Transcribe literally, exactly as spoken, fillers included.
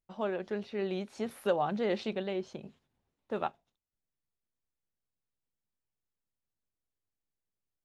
或者就是离奇死亡，这也是一个类型，对吧？